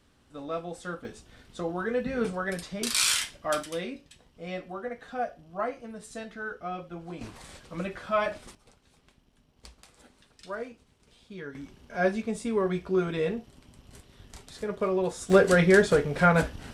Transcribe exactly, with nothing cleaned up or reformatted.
the level surface. So what we're going to do is we're going to take our blade and we're going to cut right in the center of the wing. I'm going to cut right here. As you can see where we glued in, I'm just going to put a little slit right here so I can kind of